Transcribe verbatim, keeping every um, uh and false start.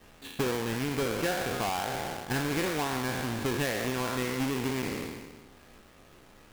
So then you go to justify, and I'm going to get a warning message that says, hey, you know what, man, you didn't give me